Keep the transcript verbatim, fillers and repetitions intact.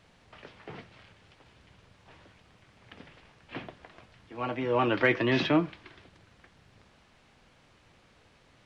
You want to be the one to break the news to him?